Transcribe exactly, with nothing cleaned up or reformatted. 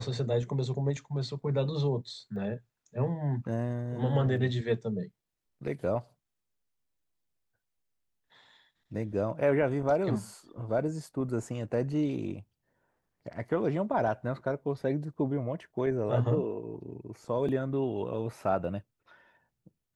sociedade começou como a gente começou a cuidar dos outros, né? É um, uma maneira de ver também. Legal. Legal. É, eu já vi vários, vários estudos, assim, até de... Arqueologia é um barato, né? Os caras conseguem descobrir um monte de coisa lá uhum. do... só olhando a ossada, né?